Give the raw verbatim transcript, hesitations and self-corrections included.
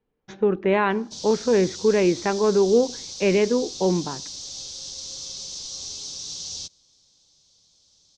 Ikasturtean oso eskura izango dugu eredu on bat.